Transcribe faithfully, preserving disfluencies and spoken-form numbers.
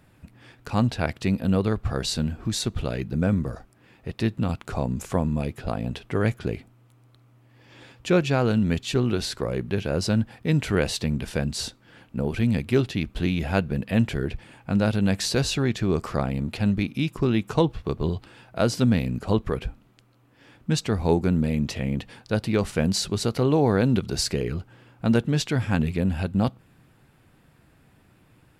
contacting another person who supplied the member. It did not come from my client directly. Judge Alan Mitchell described it as an interesting defence, noting a guilty plea had been entered and that an accessory to a crime can be equally culpable as the main culprit. Mister Hogan maintained that the offence was at the lower end of the scale and that Mister Hannigan had not